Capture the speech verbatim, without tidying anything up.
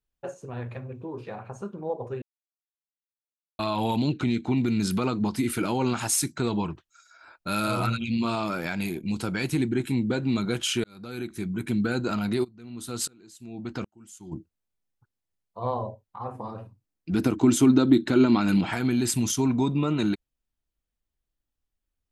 بس ما كملتوش، يعني حسيت ان هو بطيء. آه هو ممكن يكون بالنسبه لك بطيء في الاول، انا حسيت كده برضه. آه انا اه. لما يعني متابعتي لبريكنج باد ما جاتش دايركت في بريكنج باد، انا جه قدامي مسلسل اسمه بيتر كول سول. اه عارفه عارفه. بيتر كول سول ده بيتكلم عن المحامي اللي اسمه سول جودمان، اللي